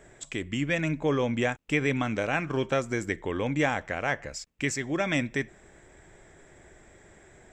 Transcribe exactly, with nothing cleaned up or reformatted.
que viven en Colombia que demandarán rutas desde Colombia a Caracas, que seguramente